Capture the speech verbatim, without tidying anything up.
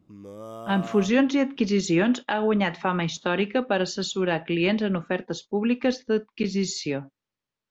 En fusions i adquisicions ha guanyat fama històrica per assessorar clients en ofertes públiques d'adquisició.